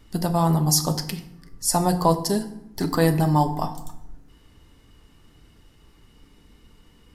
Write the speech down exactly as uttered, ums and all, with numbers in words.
Wydawała na maskotki. Same koty, tylko jedna małpa.